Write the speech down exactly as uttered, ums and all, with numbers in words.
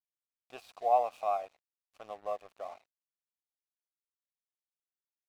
disqualified from the love of God.